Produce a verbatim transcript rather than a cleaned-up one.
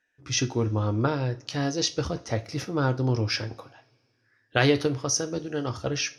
پیش گل محمد که ازش بخواد تکلیف مردم رو روشن کنه. رعیت‌ها می‌خواستن بدونن آخرش